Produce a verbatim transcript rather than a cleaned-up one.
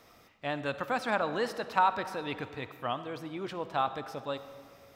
And the professor had a list of topics that we could pick from. There's the usual topics of like